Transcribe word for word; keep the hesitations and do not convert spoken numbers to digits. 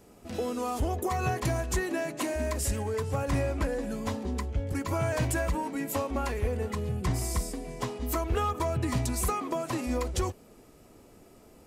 Onwa hukwala kachineke siwe palie melu. Prepare a table before my enemies. From nobody to somebody, you're